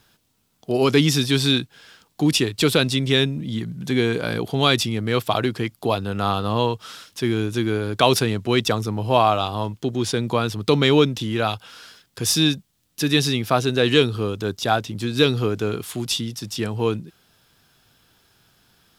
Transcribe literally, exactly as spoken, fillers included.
我我的意思就是，姑且就算今天也这个呃婚外情也没有法律可以管了啦，然后这个这个高层也不会讲什么话啦，然后步步升官什么都没问题啦。可是这件事情发生在任何的家庭，就是任何的夫妻之间或